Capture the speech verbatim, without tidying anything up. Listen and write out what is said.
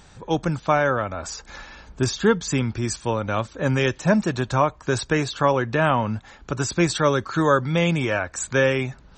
opened fire on us. The strip seemed peaceful enough, and they attempted to talk the space trawler down, but the space trawler crew are maniacs. They...